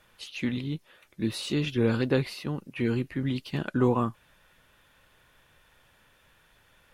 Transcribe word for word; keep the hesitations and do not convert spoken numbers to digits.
Particulier le siège de la rédaction du Républicain lorrain.